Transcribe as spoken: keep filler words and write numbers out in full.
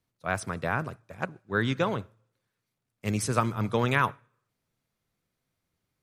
So I asked my dad, like, Dad, where are you going? And he says, I'm, I'm going out.